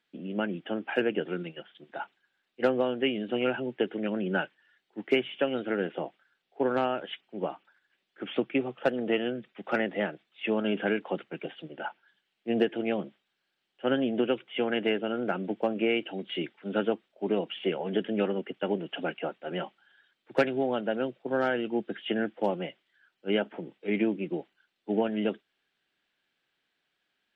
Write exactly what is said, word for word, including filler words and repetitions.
이만 이천팔백여덟 명이었습니다. 이런 가운데 윤석열 한국 대통령은 이날 국회 시정연설을 해서 코로나 십구가 급속히 확산되는 북한에 대한 지원 의사를 거듭 밝혔습니다. 윤 대통령은 저는 인도적 지원에 대해서는 남북관계의 정치, 군사적 고려 없이 언제든 열어놓겠다고 누차 밝혀왔다며 북한이 호응한다면 코로나십구 백신을 포함해 의약품, 의료기구, 보건인력